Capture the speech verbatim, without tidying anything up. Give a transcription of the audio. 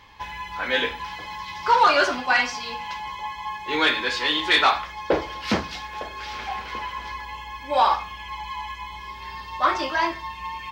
还没领。跟我有什么关系？因为你的嫌疑最大。我，王警官。